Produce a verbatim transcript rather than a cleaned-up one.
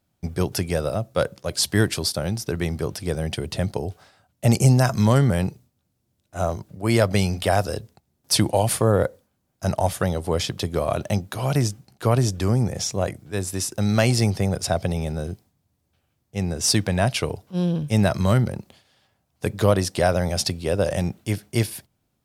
built together, but like spiritual stones that are being built together into a temple. And in that moment, um, we are being gathered to offer an offering of worship to God, and God is God is doing this. Like there's this amazing thing that's happening in the in the supernatural mm. in that moment, that God is gathering us together. And if if